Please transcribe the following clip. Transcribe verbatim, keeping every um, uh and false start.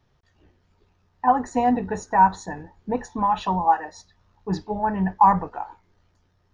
Alexander Gustafsson, mixed martial artist, was born in Arboga.